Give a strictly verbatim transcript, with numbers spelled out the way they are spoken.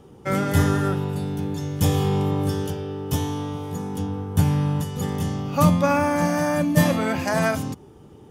Hope I never have